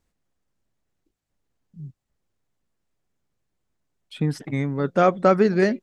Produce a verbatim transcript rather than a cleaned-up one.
Sim, sim. Tá, tá vivendo.